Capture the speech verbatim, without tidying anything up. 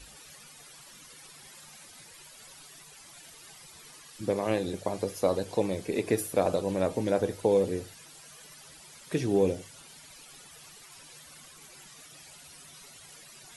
Beh, ma non è quanta strada, è come, che, e che strada, come la, come la percorri. Che ci vuole?